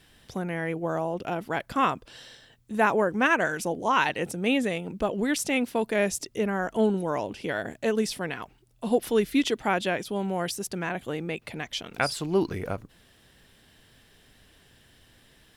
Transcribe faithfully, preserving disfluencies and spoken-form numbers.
multidisciplinary world of rhet comp. That work matters a lot. It's amazing, but we're staying focused in our own world here, at least for now. Hopefully future projects will more systematically make connections. Absolutely. Uh,